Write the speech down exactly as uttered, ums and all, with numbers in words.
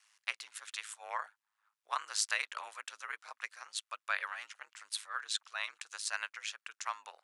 eighteen fifty-four won the state over to the Republicans, but by arrangement transferred his claim to the senatorship to Trumbull.